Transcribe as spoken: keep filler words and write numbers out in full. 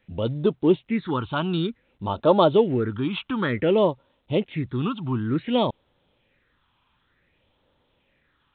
बद्द पस्तीस वर्सांनी म्हाका म्हाजो वर्ग इश्ट मेळटलो हें चिंतूनच भुल्लुसलां हांव.